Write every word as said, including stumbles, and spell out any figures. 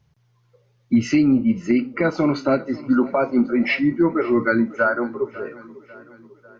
I segni di zecca sono stati sviluppati in principio per localizzare un problema.